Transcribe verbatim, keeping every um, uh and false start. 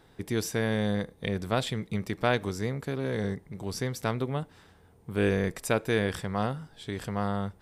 הייתי עושה דבש עם, עם טיפה אגוזים כאלה, גרוסים, סתם דוגמה, וקצת חמה, שהיא חמה